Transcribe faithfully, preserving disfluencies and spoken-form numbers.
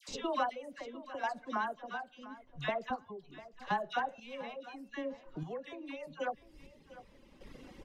शिव वाले संयुक्त राष्ट्र महासभा की बैठक होगी। खास बात ये है कि इस वोटिंग में